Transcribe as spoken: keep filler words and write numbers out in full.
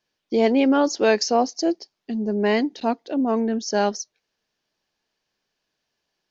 The animals were exhausted, and the men talked among themselves.